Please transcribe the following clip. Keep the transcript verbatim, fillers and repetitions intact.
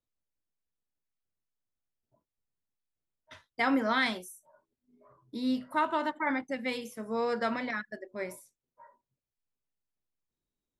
Tell Me Lies? E qual plataforma que você vê isso? Eu vou dar uma olhada depois.